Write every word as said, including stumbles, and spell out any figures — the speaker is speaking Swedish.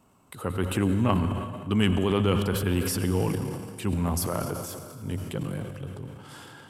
Skeppet Kronan, de är ju båda döpta efter riksregalien. Kronans svärdet, nyckeln och äpplet.